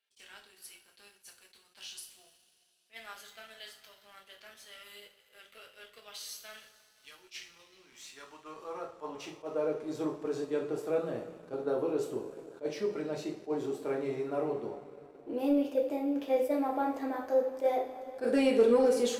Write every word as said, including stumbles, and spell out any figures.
и радуются, и готовятся к этому торжеству. Я очень волнуюсь. Я буду рад получить подарок из рук президента страны, когда вырасту. Хочу приносить пользу стране и народу. Когда я вернулась из